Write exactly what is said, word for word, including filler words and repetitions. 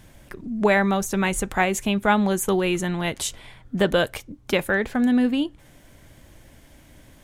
Where most of my surprise came from was the ways in which the book differed from the movie.